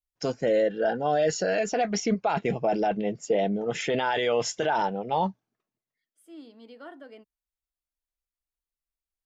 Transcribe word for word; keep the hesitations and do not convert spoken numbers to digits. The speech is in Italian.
Terra, no? E sa- sarebbe simpatico parlarne insieme, uno scenario strano, no? Sì, mi ricordo che